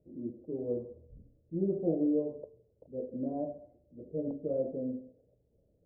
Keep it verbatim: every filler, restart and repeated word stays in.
restored. Beautiful wheels that match the pinstriping.